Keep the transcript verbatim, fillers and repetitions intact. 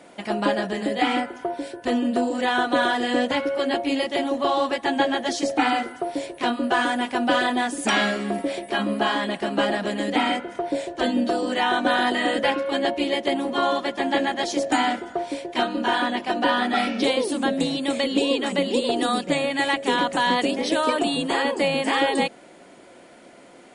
La campana benedet, pendura maledet, con apilete nuvove t'andanna da spert. Campana, campana sang, campana, campana benedet, pendura maledet, con apilete nuvove t'andanna da spert. Campana, campana, Gesù bambino, bellino, bellino, tena la capa ricciolina, tena la